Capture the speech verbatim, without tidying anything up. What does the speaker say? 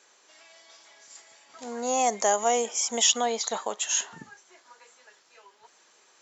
не давай смешно если хочешь